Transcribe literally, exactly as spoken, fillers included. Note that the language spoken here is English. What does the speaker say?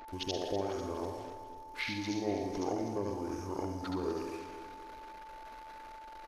was not quiet now. She was alone with her own memory, her own dread.